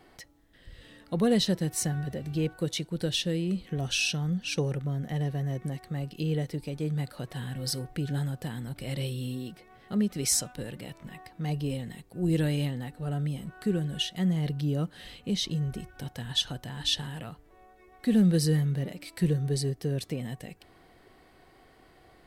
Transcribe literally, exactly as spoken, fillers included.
A balesetet szenvedett gépkocsik utasai lassan, sorban elevenednek meg életük egy-egy meghatározó pillanatának erejéig, amit visszapörgetnek, megélnek, újraélnek valamilyen különös energia és indítatás hatására. Különböző emberek, különböző történetek.